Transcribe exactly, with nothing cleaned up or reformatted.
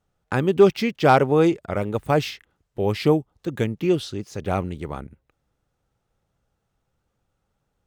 امہِ دۄہ چھِ چاروٲے رنگہٕ پھش، پوشو تہٕ گھنٹِیو سۭتۍ سجاونہٕ یِوان۔